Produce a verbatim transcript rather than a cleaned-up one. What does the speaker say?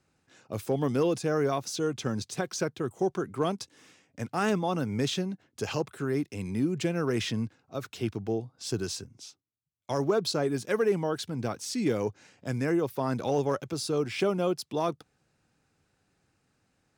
A former military officer turned tech sector corporate grunt, and I am on a mission to help create a new generation of capable citizens. Our website is everyday marksman dot co, and there you'll find all of our episode show notes, blog